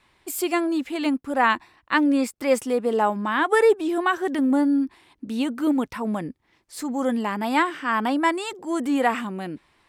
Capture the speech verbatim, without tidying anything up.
सिगांनि फेलेंफोरा आंनि स्ट्रेस लेभेलआव माबोरै बिहोमा होदोंमोन, बेयो गोमोथावमोन। सुबुरुन लानाया हानायमानि गुदि राहामोन।